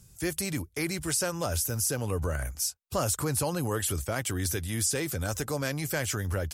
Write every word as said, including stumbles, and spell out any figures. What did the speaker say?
fifty to eighty percent less than similar brands. Plus, Quince only works with factories that use safe and ethical manufacturing practices.